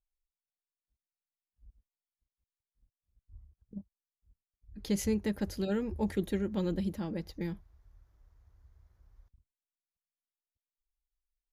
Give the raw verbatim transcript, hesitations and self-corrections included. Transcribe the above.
Kesinlikle katılıyorum. O kültür bana da hitap etmiyor.